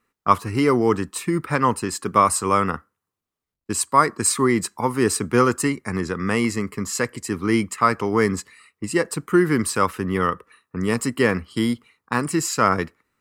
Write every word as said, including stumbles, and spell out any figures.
after he awarded two penalties to Barcelona. Despite the Swede's obvious ability and his amazing consecutive league title wins, he's yet to prove himself in Europe, and yet again he and his side